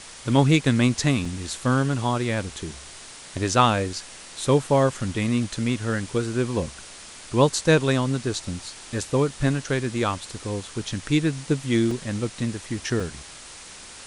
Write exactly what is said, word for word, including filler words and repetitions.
The Mohican maintained his firm and haughty attitude, and his eyes, so far from deigning to meet her inquisitive look, dwelt steadily on the distance, as though it penetrated the obstacles which impeded the view and looked into futurity.